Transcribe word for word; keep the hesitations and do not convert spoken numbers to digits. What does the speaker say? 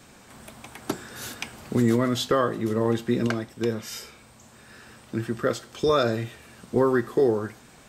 When you want to start, you would always be in like this. And if you pressed play or record,